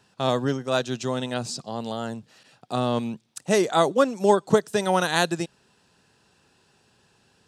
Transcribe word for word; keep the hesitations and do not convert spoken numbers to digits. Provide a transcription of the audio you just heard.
Uh, really glad you're joining us online. Um, hey, uh, one more quick thing I want to add to the